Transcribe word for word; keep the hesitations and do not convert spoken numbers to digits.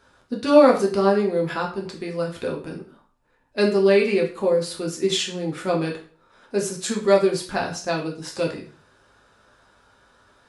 The door of the dining room happened to be left open, and the lady, of course, was issuing from it as the two brothers passed out of the study.